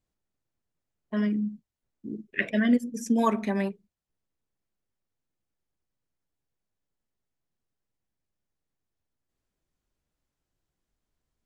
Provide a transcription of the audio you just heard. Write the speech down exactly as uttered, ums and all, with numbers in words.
تمام. يبقى كمان استثمار كمان.